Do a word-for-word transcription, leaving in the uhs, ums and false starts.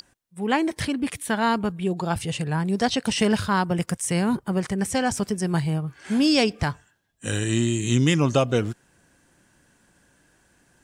ואולי נתחיל בקצרה בביוגרפיה שלה. אני יודעת שקשה לך בלקצר, אבל תנסה לעשות את זה מהר. מי היא הייתה? היא, היא מי נולדה ב...